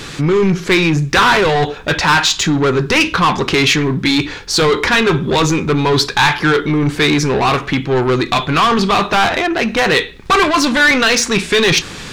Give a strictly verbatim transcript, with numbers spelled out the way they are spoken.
moon phase dial attached to where the date complication would be, so it kind of wasn't the most accurate moon phase, and a lot of people were really up in arms about that, and I get it. But it was a very nicely finished